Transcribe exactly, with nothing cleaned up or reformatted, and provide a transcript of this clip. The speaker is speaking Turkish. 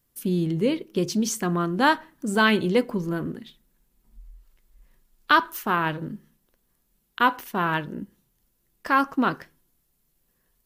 fiildir. Geçmiş zamanda sein ile kullanılır. Abfahren, abfahren, kalkmak.